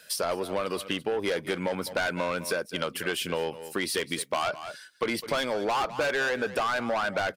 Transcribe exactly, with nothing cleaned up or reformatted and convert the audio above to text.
Stud was one of those people. He had good moments, bad moments at, you know, traditional free safety spot. But he's playing a lot better in the dime linebacker